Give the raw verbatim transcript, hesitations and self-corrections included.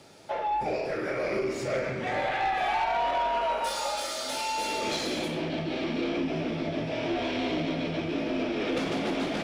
For the revolution!